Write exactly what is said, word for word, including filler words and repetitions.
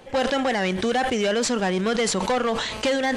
Puerto en Buenaventura pidió a los organismos de socorro que durante